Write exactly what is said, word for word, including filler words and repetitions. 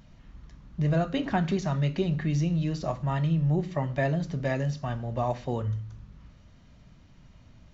developing countries are making increasing use of money moved from balance to balance by mobile phone